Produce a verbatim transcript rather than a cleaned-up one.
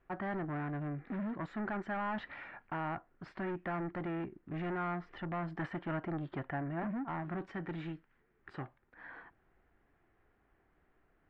nebo já nevím, mm-hmm. osm kancelář a stojí tam tedy žena třeba s desetiletým dítětem, jo? Mm-hmm. A v ruce drží co?